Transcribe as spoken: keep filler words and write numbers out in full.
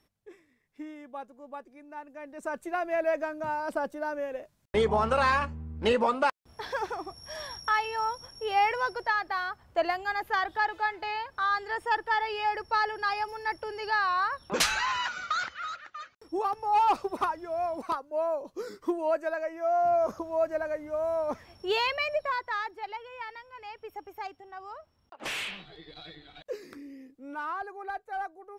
ఈ బతుకు బతికిన దానికంటే సచ్చినా మేలే గంగా, సచ్చినా మేలే. నీ బొందరా నీ బొంద. అయ్యో ఏడువకు తాత, తెలంగాణ సర్కారు కంటే ఆంధ్ర సర్కారు ఏడు పాలు నయం ఉన్నట్టుందిగా. అమ్మో అయ్యో అమ్మో ఓ జలగయ్యో ఓ జలగయ్యో. ఏమైంది తాత జలగయ్య అనగానే పిస పిస అవుతున్నావు? నాలుగు లక్షల కుటుంబ